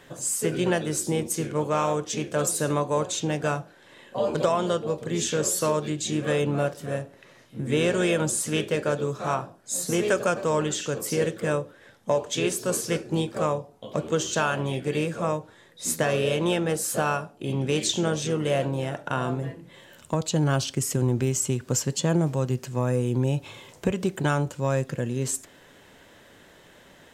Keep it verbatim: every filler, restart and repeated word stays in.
sedi na desnici Boga Očeta Vsemogočnega, odonda bo prišel soditi žive in mrtve. Verujem v Svetega Duha, Sveto katoliško cerkev, občestvo svetnikov, odpuščanje grehov, stajenje mesa in večno življenje. Amen. Oče naš, ki si v nebesih, posvečeno bodi tvoje ime, pridi k nam tvoje kraljestvo.